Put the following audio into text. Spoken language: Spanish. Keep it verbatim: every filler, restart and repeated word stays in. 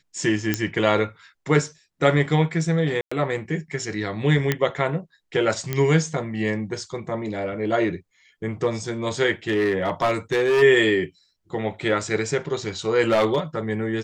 Sí, sí, sí, claro. Pues también como que se me viene a la mente que sería muy, muy bacano que las nubes también descontaminaran el aire. Entonces, no sé, que aparte de como que hacer ese proceso del agua, también hubiese